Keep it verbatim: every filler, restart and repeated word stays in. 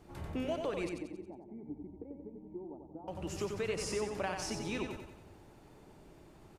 Um motorista que presenciou o assalto se ofereceu para segui-lo.